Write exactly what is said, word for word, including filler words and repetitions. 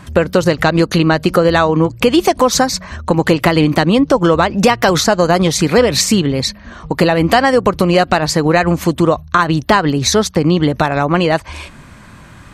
expertos del cambio climático de la ONU, que dice cosas como que el calentamiento global ya ha causado daños irreversibles o que la ventana de oportunidad para asegurar un futuro habitable y sostenible para la humanidad